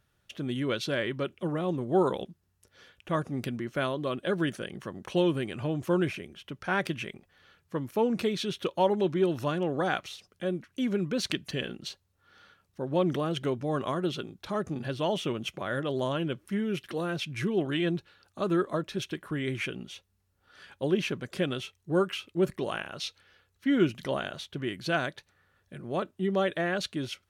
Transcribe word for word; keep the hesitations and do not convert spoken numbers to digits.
in the U S A, but around the world. Tartan can be found on everything from clothing and home furnishings to packaging, from phone cases to automobile vinyl wraps, and even biscuit tins. For one Glasgow-born artisan, tartan has also inspired a line of fused glass jewelry and other artistic creations. Alicia McInnes works with glass, fused glass to be exact, and what, you might ask, is